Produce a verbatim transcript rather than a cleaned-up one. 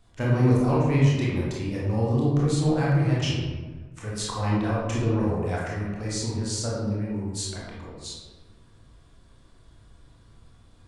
Trembling with outraged dignity and no little personal apprehension, Fritz climbed out to the road after replacing his suddenly removed spectacles.